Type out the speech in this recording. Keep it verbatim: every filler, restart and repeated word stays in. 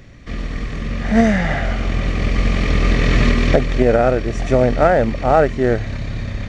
I get out of this joint. I am out of here.